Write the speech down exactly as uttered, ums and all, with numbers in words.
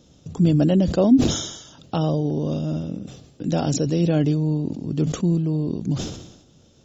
کومې مننه کوم او د ازادۍ راډیو د ټولو